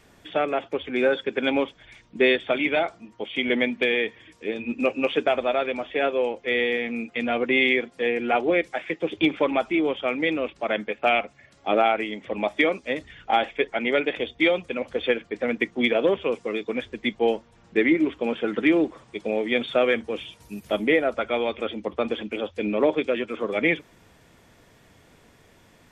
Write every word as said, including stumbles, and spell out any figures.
Las posibilidades que tenemos de salida, posiblemente eh, no, no se tardará demasiado en, en abrir eh, la web, a efectos informativos al menos, para empezar a dar información. ¿eh? A, a nivel de gestión tenemos que ser especialmente cuidadosos, porque con este tipo de virus, como es el Ryuk, que como bien saben, pues también ha atacado a otras importantes empresas tecnológicas y otros organismos,